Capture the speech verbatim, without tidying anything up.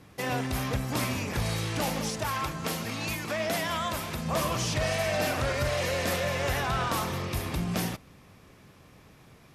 If we don't stop believing, oh Sharon.